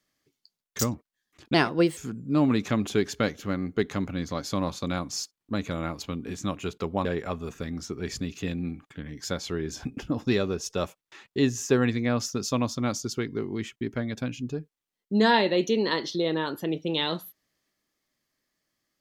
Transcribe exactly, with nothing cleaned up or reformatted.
Cool. Now, we've normally come to expect when big companies like Sonos announce, make an announcement, it's not just the one day other things that they sneak in, including accessories and all the other stuff. Is there anything else that Sonos announced this week that we should be paying attention to? No, they didn't actually announce anything else.